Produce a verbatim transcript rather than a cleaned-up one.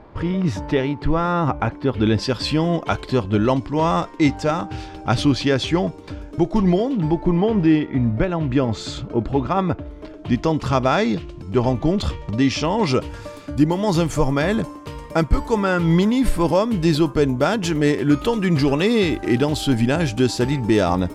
Prise, territoire, acteurs de l'insertion, acteurs de l'emploi, État, associations. Beaucoup de monde, beaucoup de monde et une belle ambiance au programme. Des temps de travail, de rencontres, d'échanges, des moments informels. Un peu comme un mini-forum des Open Badges, mais le temps d'une journée est dans ce village de Salines-Béarn.